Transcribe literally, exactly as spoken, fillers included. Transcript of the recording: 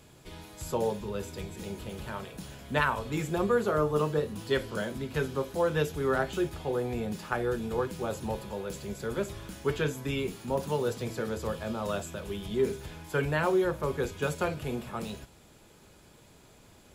sold listings in King County. Now, these numbers are a little bit different because before this we were actually pulling the entire Northwest Multiple Listing Service, which is the Multiple Listing Service, or M L S, that we use. So now we are focused just on King County